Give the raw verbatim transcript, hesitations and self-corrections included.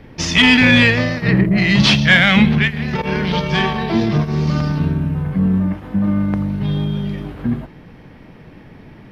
Сильнее, чем прежде.